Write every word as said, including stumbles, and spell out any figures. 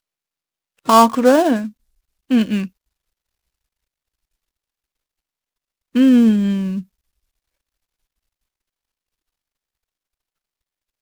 아 그래? 음음. 음음음.